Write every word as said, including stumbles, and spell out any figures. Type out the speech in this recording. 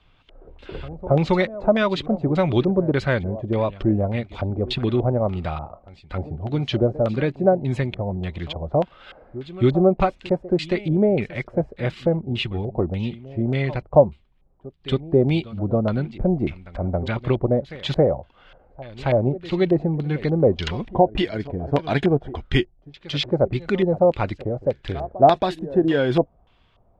방송에 참여하고 싶은 지구상 모든 분들의 사연을 주제와 분량에 관계없이 모두 환영합니다. 당신 혹은 주변 사람들의 진한 인생 경험 이야기를 적어서 요즘은 팟캐스트 시대 이메일 엑스에스에프엠 이십오 골뱅이 지메일 닷컴 조땜이 묻어나는 편지 담당자 앞으로 보내주세요. 사연이 소개되신 분들께는 매주 커피 아르케에서 아르케 버튼 커피, 주식회사 빅그린에서 바디케어 세트, 라파스티체리아에서